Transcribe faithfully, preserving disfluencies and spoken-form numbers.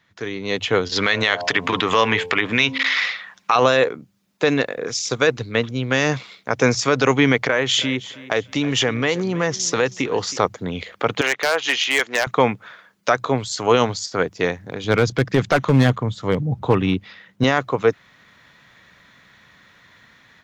ktorí niečo zmenia, ktorí budú veľmi vplyvní, ale ten svet meníme a ten svet robíme krajší aj tým, že meníme svety ostatných, pretože každý žije v nejakom takom svojom svete, že respektíve v takom nejakom svojom okolí, nejako ve-